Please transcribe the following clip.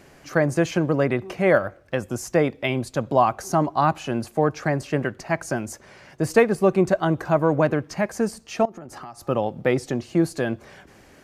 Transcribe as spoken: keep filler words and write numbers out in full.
Transition-related care, as the state aims to block some options for transgender Texans. The state is looking to uncover whether Texas Children's Hospital, based in Houston,